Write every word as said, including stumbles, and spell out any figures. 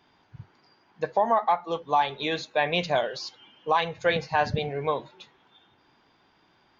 The former up-loop line used by Midhurst line trains has been removed.